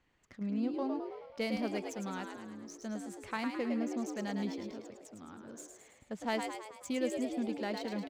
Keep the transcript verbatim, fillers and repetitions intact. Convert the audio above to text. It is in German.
Diskriminierung, der intersektional sein muss. Denn es ist kein Feminismus, wenn er nicht intersektional ist. Das heißt, Ziel ist nicht nur die Gleichstellung